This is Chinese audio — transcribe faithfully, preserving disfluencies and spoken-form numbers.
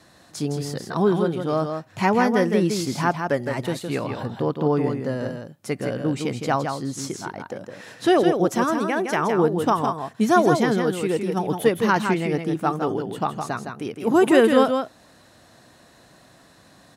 精神，然后或者说你说台湾的历史它本来就是有很多多元的这个路线交织起来的，所以我我常常你刚刚讲到文创哦，你知道我现在如果去个地方，我最怕去那个地方的文创商店，我会觉得说